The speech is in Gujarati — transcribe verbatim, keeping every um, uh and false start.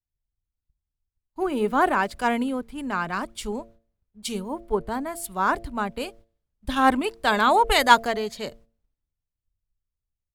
હું એવા રાજકારણીઓથી નારાજ છું જેઓ પોતાના સ્વાર્થ માટે ધાર્મિક તણાવો પેદા કરે છે.